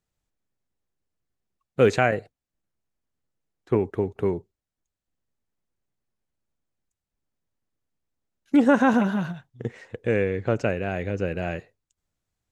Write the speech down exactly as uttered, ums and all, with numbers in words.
เออใช่ถูกถูกถูกเออเข้าใจได้เข้าใจได้